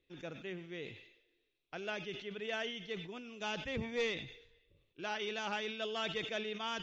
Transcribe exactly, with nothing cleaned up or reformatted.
करते हुए, अल्लाह के किबरियाई के गुण गाते हुए, ला इलाहा इल्लल्लाह के कलिमात